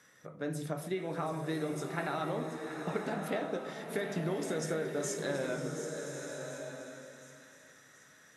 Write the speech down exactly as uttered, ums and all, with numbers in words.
wenn sie Verpflegung haben will und so, keine Ahnung. Und dann fährt, fährt die los, dass das, äh,